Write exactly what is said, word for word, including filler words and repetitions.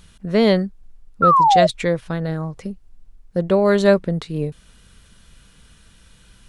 Then, with a gesture of finality, the door is open to you.